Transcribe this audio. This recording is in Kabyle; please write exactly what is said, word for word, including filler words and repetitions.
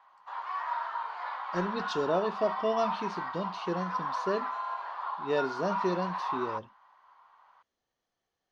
Almi d tura i faqeɣ amek i teddunt kra n temsal yerzan tira n tefyar.